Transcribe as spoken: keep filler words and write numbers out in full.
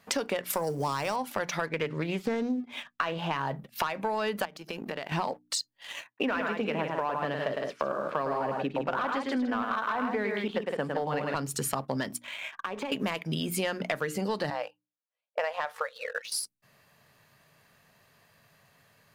took it for a while for a targeted reason. I had fibroids. I do think that it helped. You know, I do think it has broad benefits for, for a lot of people, but I just am not, I'm very keep it simple when it comes to supplements. I take magnesium every single day, and I have for years.